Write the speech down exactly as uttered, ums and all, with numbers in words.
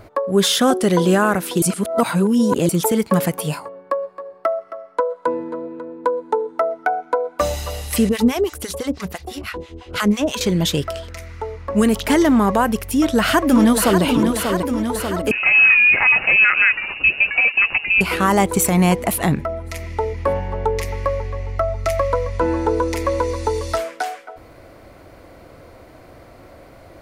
والشاطر اللي يعرف يفتح هوية سلسلة مفاتيحه. في برنامج سلسلة مفاتيح هنناقش المشاكل ونتكلم مع بعض كتير لحد ما نوصل لحلول على تسعينات اف ام.